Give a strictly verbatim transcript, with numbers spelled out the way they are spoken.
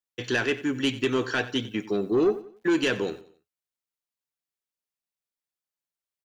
avec la République démocratique du Congo, le Gabon.